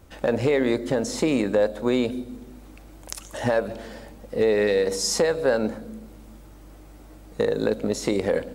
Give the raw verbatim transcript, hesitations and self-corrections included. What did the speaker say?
And here you can see that we have uh, seven, uh, let me see here,